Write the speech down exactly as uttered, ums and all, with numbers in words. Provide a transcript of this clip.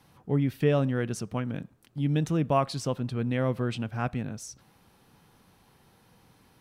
or you fail and you're a disappointment. You mentally box yourself into a narrow version of happiness.